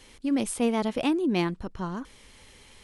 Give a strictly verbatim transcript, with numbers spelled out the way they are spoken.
You may say that of any man, Papa.